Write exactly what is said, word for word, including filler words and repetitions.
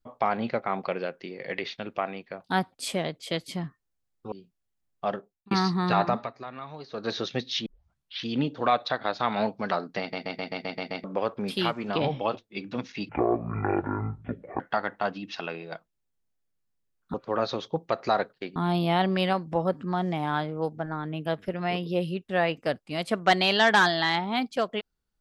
पानी का काम कर जाती है, एडिशनल पानी का। अच्छा अच्छा अच्छा। वही। और हाँ इस ज्यादा हाँ। पतला ना हो, इस वजह से उसमें ची, चीनी थोड़ा अच्छा खासा अमाउंट में डालते हैं। बहुत मीठा भी ना ठीक है। हो, बहुत एकदम फीका भी ना रहे, तो खट्टा खट्टा अजीब सा लगेगा। वो थोड़ा सा उसको पतला रखेगी। हाँ यार, मेरा बहुत मन है आज वो बनाने का, फिर मैं यही ट्राई करती हूँ। अच्छा, वनीला डालना है चॉकलेट?